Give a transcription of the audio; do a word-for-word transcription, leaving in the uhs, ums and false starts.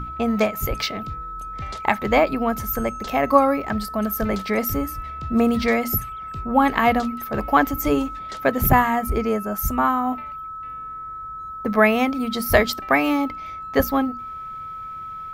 in that section. After that, you want to select the category. I'm just going to select dresses, mini dress, one item. For the quantity, for the size, it is a small. The brand, you just search the brand. This one,